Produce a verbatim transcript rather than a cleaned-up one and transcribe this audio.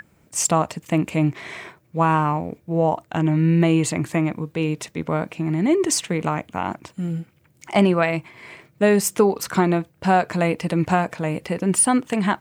started thinking, wow, what an amazing thing it would be to be working in an industry like that. Mm. Anyway, those thoughts kind of percolated and percolated, and something happened